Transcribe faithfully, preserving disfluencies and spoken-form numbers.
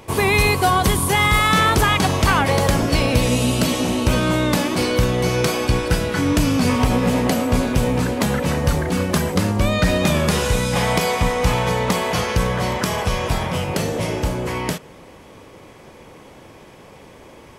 Because it sounds like a party to me.